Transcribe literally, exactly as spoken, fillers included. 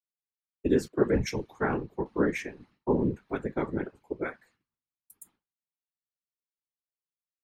It is a provincial crown corporation owned by the Government of Quebec.